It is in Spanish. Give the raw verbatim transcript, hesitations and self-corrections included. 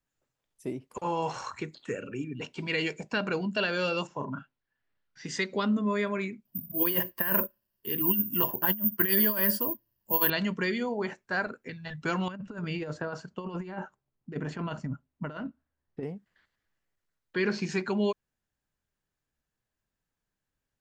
Sí. Oh, qué terrible. Es que mira, yo esta pregunta la veo de dos formas. Si sé cuándo me voy a morir, voy a estar el ul- los años previos a eso, o el año previo voy a estar en el peor momento de mi vida, o sea, va a ser todos los días depresión máxima, ¿verdad? Sí. Pero si sé cómo